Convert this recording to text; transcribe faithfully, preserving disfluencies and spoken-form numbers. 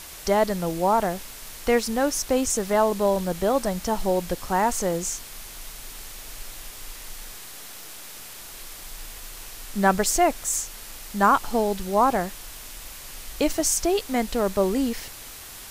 dead in the water, there's no space available in the building to hold the classes. Number six, not hold water. If a statement or belief